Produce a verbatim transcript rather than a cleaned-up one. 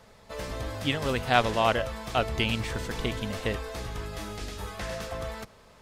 you don't really have a lot of, of danger for taking a hit.